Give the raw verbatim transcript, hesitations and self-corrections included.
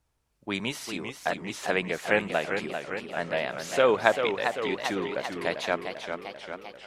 We miss you and miss having a friend like you, and I am so happy that you two got to catch up.